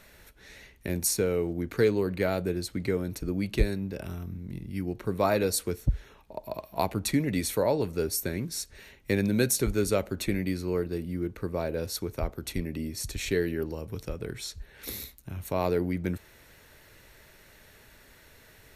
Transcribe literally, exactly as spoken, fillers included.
And so we pray, Lord God, that as we go into the weekend, um, you will provide us with opportunities for all of those things. And in the midst of those opportunities, Lord, that you would provide us with opportunities to share your love with others. Uh, Father, we've been